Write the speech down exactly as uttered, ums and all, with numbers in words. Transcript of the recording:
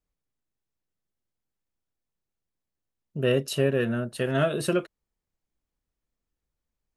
Ve, chévere, ¿no? Chévere, ¿no? Eso es lo